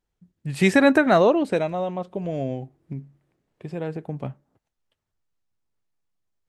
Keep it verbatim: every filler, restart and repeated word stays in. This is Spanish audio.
¿Sí será entrenador o será nada más como... ¿Qué será ese compa?